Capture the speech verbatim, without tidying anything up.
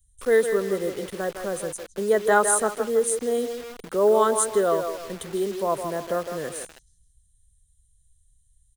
prayers were emitted into thy presence, and yet thou sufferedst me to go on still and to be involved in that darkness.